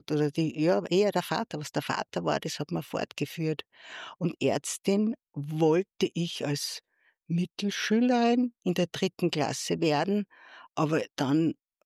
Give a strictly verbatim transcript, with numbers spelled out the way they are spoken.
oder die ja, eher der Vater, was der Vater war, das hat man fortgeführt. Und Ärztin wollte ich als Mittelschülerin in der dritten Klasse werden, aber dann